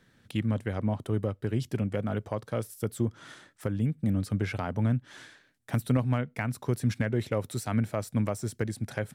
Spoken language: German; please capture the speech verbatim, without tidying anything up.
gegeben hat. Wir haben auch darüber berichtet und werden alle Podcasts dazu verlinken in unseren Beschreibungen. Kannst du noch mal ganz kurz im Schnelldurchlauf zusammenfassen, um was es bei diesem Treffen